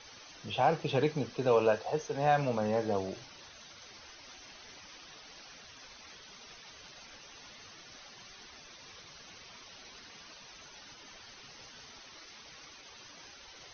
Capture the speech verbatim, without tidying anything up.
مش عارف يشاركني في كده ولا تحس ان هي مميزة و...